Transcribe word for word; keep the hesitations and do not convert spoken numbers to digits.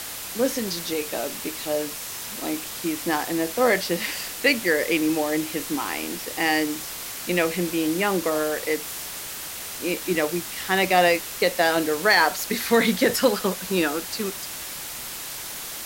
listen to Jacob because, like, he's not an authoritative figure anymore in his mind. And, you know, him being younger, it's, you, you know, we kind of got to get that under wraps before he gets a little, you know, too